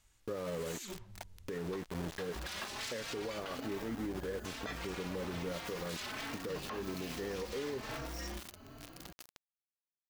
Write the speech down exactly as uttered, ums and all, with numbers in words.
uh, like stay away from it. But after a while, yeah, they be able to ask me for the mothers that I feel like she starts turning it down. And